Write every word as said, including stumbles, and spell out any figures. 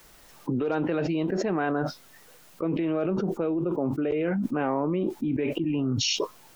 Durante las siguientes semanas, continuaron su feudo con Flair, Naomi y Becky Lynch.